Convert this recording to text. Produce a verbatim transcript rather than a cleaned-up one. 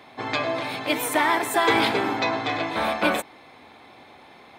It's side to side.